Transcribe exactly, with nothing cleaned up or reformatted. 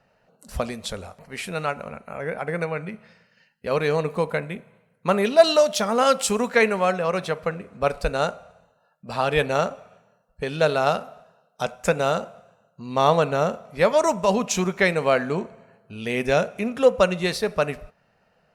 ఫలించాల. విషయం అడగ అడగనివ్వండి, ఎవరు ఏమనుకోకండి. మన ఇళ్లల్లో చాలా చురుకైన వాళ్ళు ఎవరో చెప్పండి? భర్తనా, భార్యనా, పిల్లల, అత్తన, మామన? ఎవరు బహు చురుకైన వాళ్ళు? లేదా ఇంట్లో పనిచేసే పని